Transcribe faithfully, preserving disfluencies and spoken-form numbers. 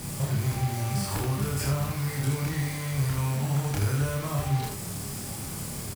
خودت هم میدونی